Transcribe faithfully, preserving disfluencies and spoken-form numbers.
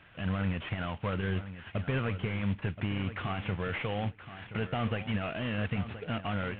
and running a channel where there's a bit of a game to be controversial, but it sounds like, you know, and I think on our